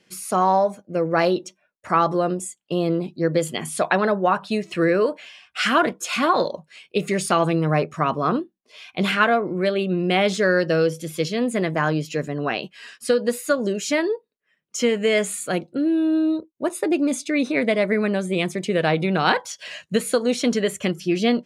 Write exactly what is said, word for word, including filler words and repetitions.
solve the right problems in your business. So I want to walk you through how to tell if you're solving the right problem and how to really measure those decisions in a values-driven way. So the solution to this, like, mm, what's the big mystery here that everyone knows the answer to that I do not? The solution to this confusion